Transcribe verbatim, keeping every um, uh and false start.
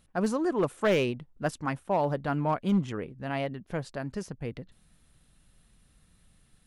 I was a little afraid lest my fall had done more injury than I had at first anticipated.